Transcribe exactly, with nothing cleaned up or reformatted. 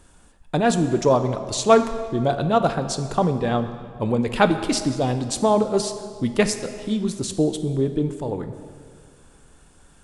And as we were driving up the slope, we met another hansom coming down, and when the cabbie kissed his hand and smiled at us, we guessed that he was the sportsman we had been following.